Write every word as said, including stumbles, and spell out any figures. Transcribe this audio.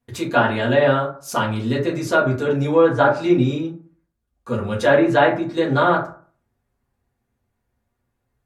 म्हजीं कार्यालयां सांगिल्ल्या त्या दिसांभीतर निवळ जातलीं न्ही? कर्मचारी जाय तितले नात.